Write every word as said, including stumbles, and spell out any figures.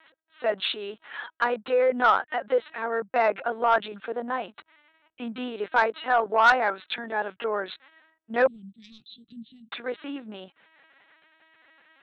said she, "I dare not at this hour beg a lodging for the night. Indeed, if I tell why I was turned out of doors, no one perhaps will consent to receive me."